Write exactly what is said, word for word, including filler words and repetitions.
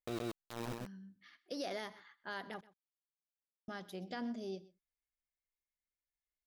À, ý vậy là à, đọc mà truyện tranh thì